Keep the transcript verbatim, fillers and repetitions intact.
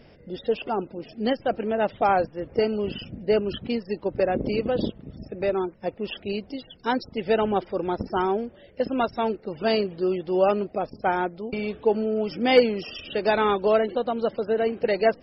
dos seus campos. Nesta primeira fase temos, demos quinze cooperativas, receberam aqui os kits. Antes tiveram uma formação, essa é uma ação que vem do, do ano passado e como os meios chegaram agora, então estamos a fazer a entrega.